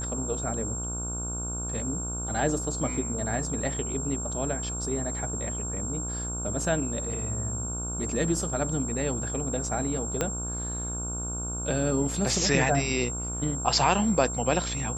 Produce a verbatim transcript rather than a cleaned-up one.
اختار متجوز عاليه برضه، فاهمني؟ انا عايز استثمر في ابني، انا عايز من الاخر ابني يبقى طالع شخصيه ناجحه في الاخر، فاهمني؟ فمثلا آه، بتلاقيه بيصرف على ابنه من البدايه ودخله مدارس عاليه وكده، آه، وفي نفس بس الوقت بتاع. يعني مم. اسعارهم بقت مبالغ فيها